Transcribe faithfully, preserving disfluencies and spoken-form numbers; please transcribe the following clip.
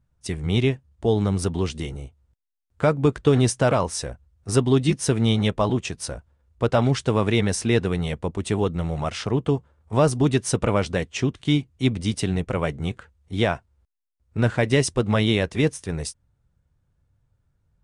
в мире, полном заблуждений. Как бы кто ни старался, заблудиться в ней не получится, потому что во время следования по путеводному маршруту вас будет сопровождать чуткий и бдительный проводник, я. Находясь под моей ответственностью,